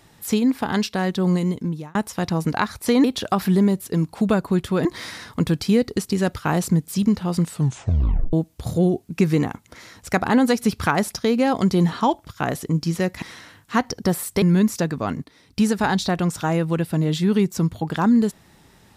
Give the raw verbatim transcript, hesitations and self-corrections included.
Zehn Veranstaltungen im Jahr zweitausendachtzehn. Age of Limits im Kuba-Kultur. Und dotiert ist dieser Preis mit siebentausendfünfhundert Euro pro Gewinner. Es gab einundsechzig Preisträger und den Hauptpreis in dieser K- hat das State in Münster gewonnen. Diese Veranstaltungsreihe wurde von der Jury zum Programm des